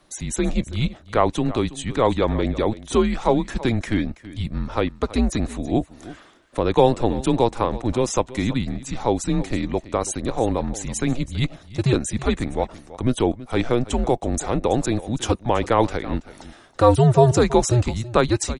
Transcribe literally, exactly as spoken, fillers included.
時星協議，教宗對主教任命有最後決定權，而唔係北京政府。梵蒂岡同中國談判咗十幾年之後，星期六達成一項臨時性協議。一啲人士批評話，咁樣做係向中國共產黨政府出賣教廷。教宗方濟各星期二第一次